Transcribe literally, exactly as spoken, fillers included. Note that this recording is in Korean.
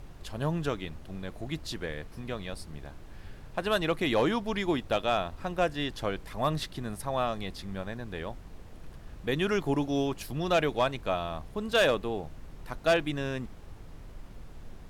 전형적인 동네 고깃집의 풍경이었습니다. 하지만 이렇게 여유 부리고 있다가 한 가지 절 당황시키는 상황에 직면했는데요. 메뉴를 고르고 주문하려고 하니까 혼자여도 닭갈비는